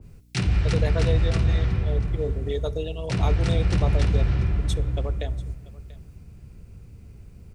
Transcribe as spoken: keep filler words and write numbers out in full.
যাতে দেখা যায় যে মানে আহ, কি বলবো যে তাতে যেন আগুনে একটু বাতাস দেয়, বুঝছো ব্যাপারটা এমন।